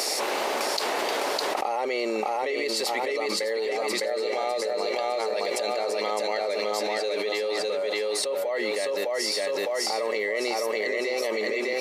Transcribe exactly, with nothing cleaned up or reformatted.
I mean, I maybe mean, it's just because maybe I'm barely at two thousand miles, and like, like a ten thousand mile mark, like most of these other videos. So far, you guys, so far, you guys, I don't hear any, I don't hear anything. I mean, maybe.